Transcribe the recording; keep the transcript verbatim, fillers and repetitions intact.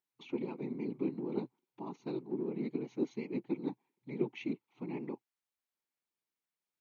ඔස්ට්‍රේලියාවේ Melbourne නුවර පාසල් ගුරුවරියක ලෙස සේවය කරන නිරුක්ෂි ෆර්නැන්ඩෝ